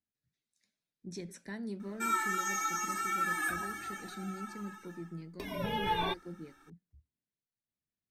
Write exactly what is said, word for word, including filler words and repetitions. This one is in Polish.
Dziecka nie wolno przyjmować do pracy zarobkowej przed osiągnięciem odpowiedniego, minimalnego wieku